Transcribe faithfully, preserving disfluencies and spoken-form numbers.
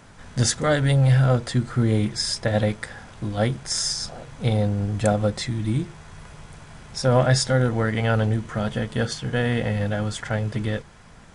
describing how to create static lights in Java two D. So I started working on a new project yesterday, and I was trying to get